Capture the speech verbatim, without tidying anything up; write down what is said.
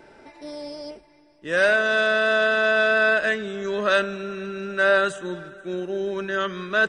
يا أيها الناس اذكروا نعمة